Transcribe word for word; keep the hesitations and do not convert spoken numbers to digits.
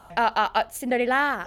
เอ่อเอ่อซินเดอเรลล่า